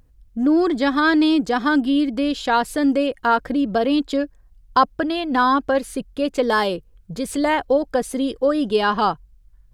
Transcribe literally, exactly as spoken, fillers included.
नूरजहां ने जहांगीर दे शासन दे आखरी ब'रें च अपने नांऽ पर सिक्के चलाए जिसलै ओह् कसरी होई गेआ हा।